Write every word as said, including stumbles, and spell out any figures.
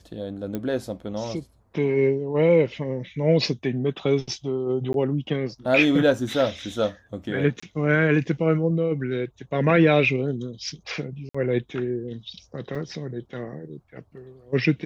C'était de la noblesse un peu, non? C'était, ouais, enfin, non, c'était une maîtresse de, du roi Louis quinze. Ah oui, oui, là, c'est ça, c'est ça. Ok, Elle ouais. était, ouais, elle était pas vraiment noble, elle était par mariage, ouais, mais c'est- disons, elle a été, c'est intéressant, elle a été, un- elle a été un peu rejetée